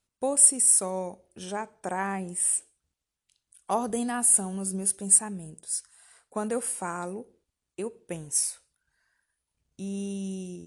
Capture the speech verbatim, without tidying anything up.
por si só, já traz ordenação nos meus pensamentos. Quando eu falo, eu penso. E